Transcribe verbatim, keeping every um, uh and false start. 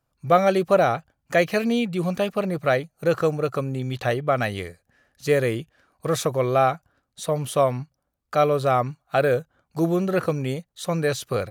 बाङालिफोरा गाइखेरनि दिहुनथायफोरनिफ्राय रोखोम रोखोमनि मिथाइ बानायो जेरै रसगल्ला, चमचम, काल'जाम आरो गुबुन रोखोमनि सन्देशफोर।